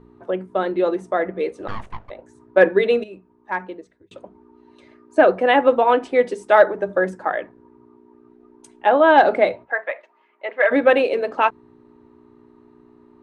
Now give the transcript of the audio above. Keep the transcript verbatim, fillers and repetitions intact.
like fun, do all these spar debates and all these things. But reading the packet is crucial. So can I have a volunteer to start with the first card? Ella, okay, perfect. And for everybody in the class,